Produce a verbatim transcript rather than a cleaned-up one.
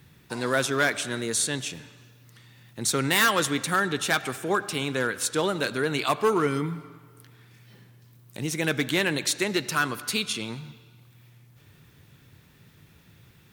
and the resurrection and the ascension. And so now as we turn to chapter fourteen, they're still in the, they're in the upper room, and he's going to begin an extended time of teaching.